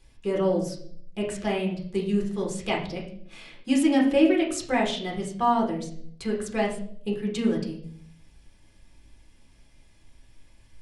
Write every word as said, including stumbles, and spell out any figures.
"Skittles!" exclaimed the youthful skeptic, using a favorite expression of his father's to express incredulity.